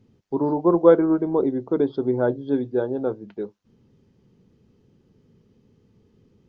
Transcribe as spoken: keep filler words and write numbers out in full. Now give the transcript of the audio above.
Uru rugo rwari rurimo ibikoresho bihagije bijyanye na video.